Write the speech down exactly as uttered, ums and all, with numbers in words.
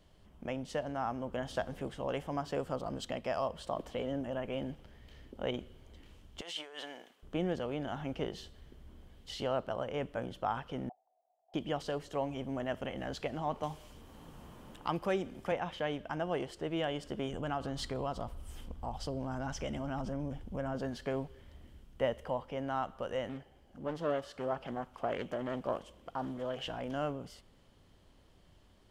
mindset in that I'm not going to sit and feel sorry for myself, as I'm just going to get up, start training there again. Like, just using, being resilient, I think is just your ability to bounce back and keep yourself strong even when everything is getting harder. I'm quite quite a shy, I never used to be, I used to be, when I was in school, I was a arsehole, man, that's getting when I was in when I was in school, dead cocky and that, but then once I left school I kind of quieted down and got, I'm really shy now.